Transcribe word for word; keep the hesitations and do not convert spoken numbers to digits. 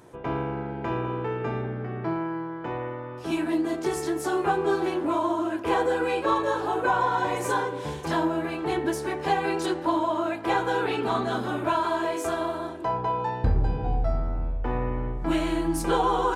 Here in the distance a rumbling roar, gathering on the horizon. Towering nimbus preparing to pour, gathering on the horizon. Winds blow.